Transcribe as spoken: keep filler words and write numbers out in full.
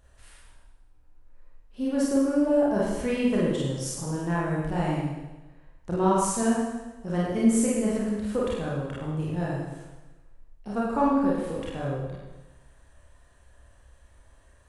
He was the ruler of three villages on a narrow plain, the master of an insignificant foothold on the earth, of a conquered foothold,